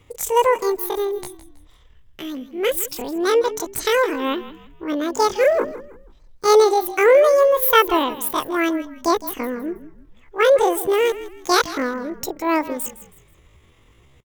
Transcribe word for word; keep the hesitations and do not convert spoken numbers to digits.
Each little incident I must remember to tell her when I get home. And it is only in the suburbs that one gets home. One does not get home to Grosvenor.